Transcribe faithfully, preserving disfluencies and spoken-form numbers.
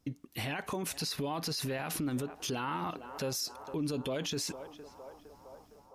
Herkunft des Wortes werfen, dann wird klar, dass unser deutsches